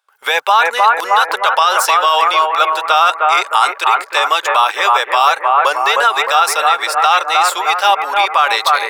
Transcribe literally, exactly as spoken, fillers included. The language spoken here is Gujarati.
વેપારને ઉન્નત ટપાલ સેવાઓની ઉપલબ્ધતા એ આંતરિક તેમજ બાહ્ય વેપાર બંનેના વિકાસ અને વિસ્તારને સુવિધા પૂરી પાડે છે.